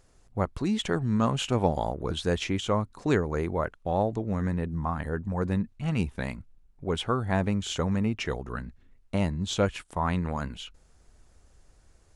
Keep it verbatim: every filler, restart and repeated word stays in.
What pleased her most of all was that she saw clearly what all the women admired more than anything was her having so many children, and such fine ones.